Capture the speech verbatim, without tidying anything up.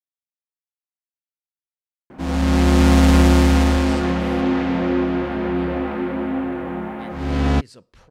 is a